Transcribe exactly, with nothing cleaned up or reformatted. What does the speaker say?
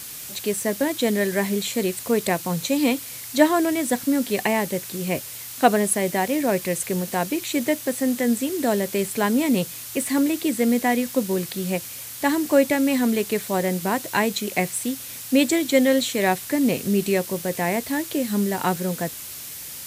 के सरबराह जनरल राहिल शरीफ कोयटा पहुंचे हैं, जहां उन्होंने जख्मियों की अयादत की है। खबर रसां इदारे रॉयटर्स के मुताबिक शिद्दत पसंद तंजीम दौलत इस्लामिया ने इस हमले की जिम्मेदारी कबूल की है। ताहम कोयटा में हमले के फौरन बाद आई जी एफ सी मेजर जनरल शराफकन ने मीडिया को बताया था कि हमला आवरों का